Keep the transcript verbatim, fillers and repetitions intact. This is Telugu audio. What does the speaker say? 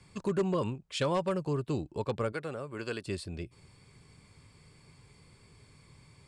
కుటుంబం క్షమాపణ కోరుతూ ఒక ప్రకటన విడుదల చేసింది.